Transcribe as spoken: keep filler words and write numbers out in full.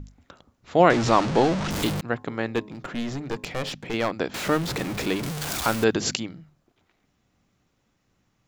For example, it recommended increasing the cash payout that firms can claim under the scheme.